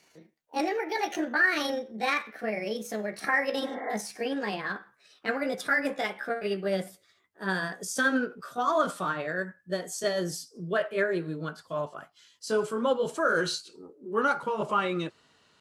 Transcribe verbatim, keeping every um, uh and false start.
And then we're going to combine that query. So we're targeting a screen layout, and we're going to target that query with uh, some qualifier that says what area we want to qualify. So for mobile first, we're not qualifying it